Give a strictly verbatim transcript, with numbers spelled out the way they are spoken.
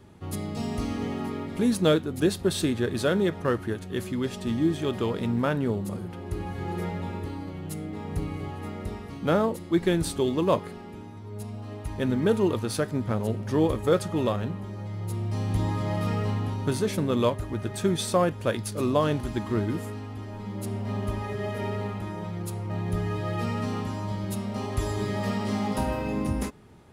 Please note that this procedure is only appropriate if you wish to use your door in manual mode. Now we can install the lock. In the middle of the second panel, draw a vertical line. Position the lock with the two side plates aligned with the groove.